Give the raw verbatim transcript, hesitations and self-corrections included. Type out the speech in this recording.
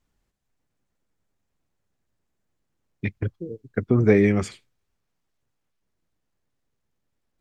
الكرتون زي ايه مثلا؟